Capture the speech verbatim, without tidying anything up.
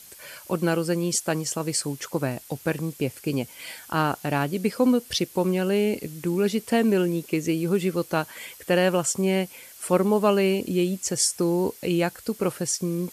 od narození Stanislavy Součkové, operní pěvkyně. A rádi bychom připomněli důležité milníky z jejího života, které vlastně formovaly její cestu, jak tu profesní,